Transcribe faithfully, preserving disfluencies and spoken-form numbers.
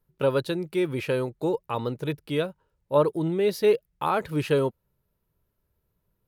प्रवचन के विषयों को आमंत्रित किया और उनमें से आठ विषयों